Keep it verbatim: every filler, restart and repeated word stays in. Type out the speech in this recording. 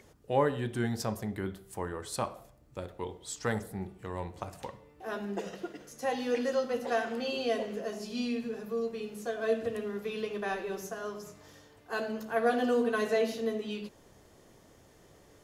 Or you're doing something good for yourself that will strengthen your own platform. Um, to tell you a little bit about me, and as you have all been so open and revealing about yourselves, um, I run an organisation in the U K